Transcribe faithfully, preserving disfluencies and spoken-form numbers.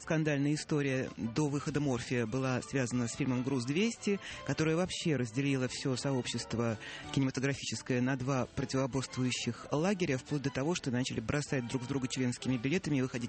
Скандальная история до выхода «Морфия» была связана с фильмом «Груз двести», которая вообще разделила все сообщество кинематографическое на два противоборствующих лагеря, вплоть до того, что начали бросать друг с друга членскими билетами и выходить